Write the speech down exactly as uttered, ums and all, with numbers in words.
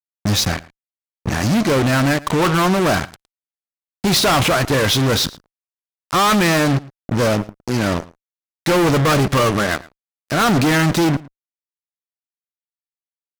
They say, now you go down that corridor on the left. He stops right there and says, listen, I'm in the, you know, Go with a Buddy program. And I'm guaranteed